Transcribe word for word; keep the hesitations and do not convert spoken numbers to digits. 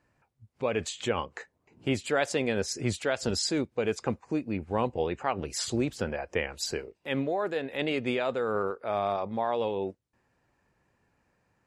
but it's junk. He's dressing in a, he's dressed in a suit, but it's completely rumpled. He probably sleeps in that damn suit. And more than any of the other, uh, Marlowe